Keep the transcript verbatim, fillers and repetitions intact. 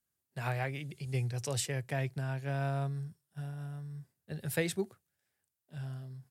Nou ja, ik, ik denk dat als je kijkt naar um, um, een, een Facebook... Um,